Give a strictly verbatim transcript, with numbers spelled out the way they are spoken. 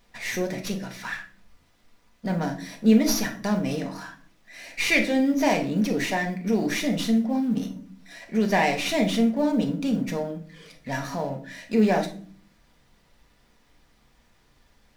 说的这个法。那么你们想到没有啊？世尊在灵鹫山入甚深光明，入在甚深光明定中，然后又要